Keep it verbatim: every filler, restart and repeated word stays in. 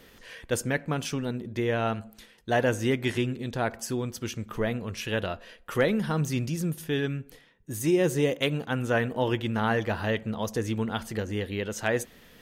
Das merkt man schon an der leider sehr geringen Interaktion zwischen Krang und Shredder. Krang haben sie in diesem Film sehr, sehr eng an sein Original gehalten aus der siebenundachtziger Serie. Das heißt,